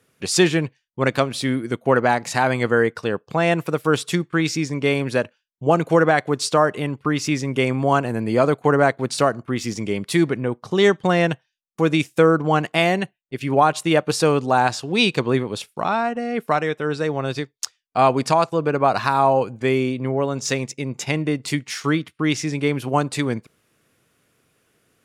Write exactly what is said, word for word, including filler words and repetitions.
decision when it comes to the quarterbacks having a very clear plan for the first two preseason games, that one quarterback would start in preseason game one and then the other quarterback would start in preseason game two, but no clear plan for the third one. And if you watched the episode last week, I believe it was Friday, Friday or Thursday, one of the two, uh, we talked a little bit about how the New Orleans Saints intended to treat preseason games one, two, and three